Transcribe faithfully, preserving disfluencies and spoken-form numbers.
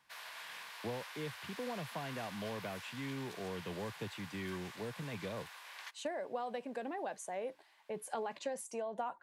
Well, if people want to find out more about you or the work that you do, where can they go? Sure. Well, they can go to my website. It's electra steel dot